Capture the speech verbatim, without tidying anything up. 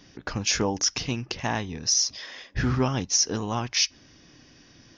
controls King Caius, who rides a large